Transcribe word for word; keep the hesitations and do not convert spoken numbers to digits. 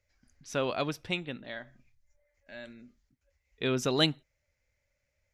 So I was pink in there, and it was a link